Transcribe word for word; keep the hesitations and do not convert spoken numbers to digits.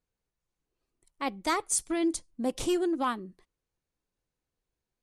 At that sprint, McEwen won.